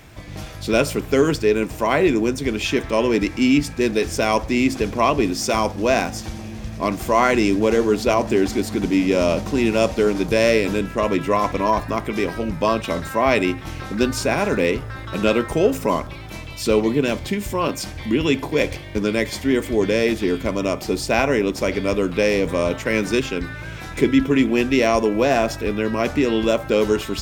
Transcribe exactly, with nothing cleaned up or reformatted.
So that's for Thursday. And then Friday, the winds are going to shift all the way to east, then to southeast, and probably to southwest. On Friday, whatever's out there is just going to be uh, cleaning up during the day and then probably dropping off. Not going to be a whole bunch on Friday. And then Saturday, another cold front. So we're going to have two fronts really quick in the next three or four days here coming up. So Saturday looks like another day of uh, transition. Could be pretty windy out of the west, and there might be a little leftovers for